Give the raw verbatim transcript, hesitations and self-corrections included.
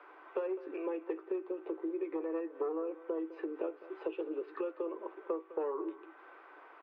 Flights in my textator to quickly generate Boilerplate syntax such as the skeleton of a for loop.